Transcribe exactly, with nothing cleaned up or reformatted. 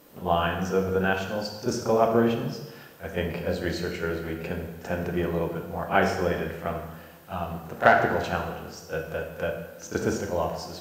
lines of the national statistical operations. I think as researchers we can tend to be a little bit more isolated from um, the practical challenges that, that, that statistical offices